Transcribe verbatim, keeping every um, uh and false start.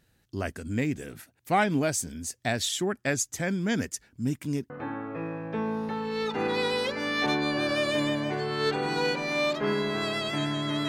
like a native. Find lessons as short as ten minutes, making it